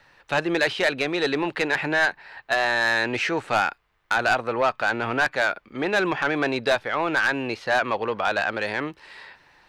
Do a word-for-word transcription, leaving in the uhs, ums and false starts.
فهذه من الأشياء الجميلة اللي ممكن احنا آه نشوفها على أرض الواقع، أن هناك من المحامين من يدافعون عن نساء مغلوب على أمرهم.